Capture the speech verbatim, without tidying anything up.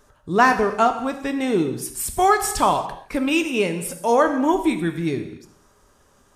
Lather up with the news, sports talk, comedians, or movie reviews.